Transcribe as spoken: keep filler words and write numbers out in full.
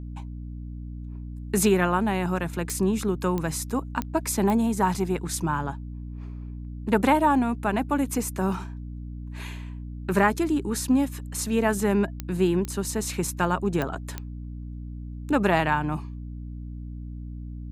Zírala na jeho reflexní žlutou vestu a pak se na něj zářivě usmála. Dobré ráno, pane policisto. Vrátil jí úsměv s výrazem vím, co se schystala udělat. Dobré ráno.